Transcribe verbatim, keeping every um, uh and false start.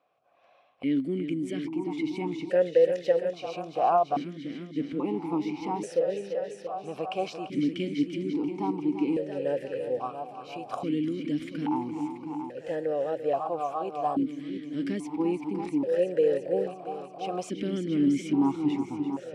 ארגון גנזך קידוש השם שכאן ב-אלף תשע מאות שישים וארבע ופועל כבר שישה עשורים מבקש להתמקד בתיעוד אותם רגעי אמונה וגבורה שהתחוללו דווקא אז. איתנו הרב יעקב פרידלנד, רכז פרויקטים חינוכיים בארגון, שמספר לנו על המשימה החשובה.